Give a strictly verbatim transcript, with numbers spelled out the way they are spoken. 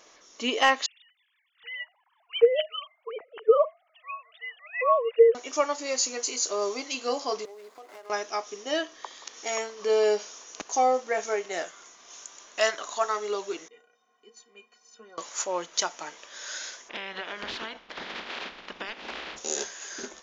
Die X. In front of you, as you can see, is a Wind Eagle holding a weapon and light up in there, and the Core Braver in there, and a Konami logo in there. It's Make Thrill for Japan. And on the side, the back,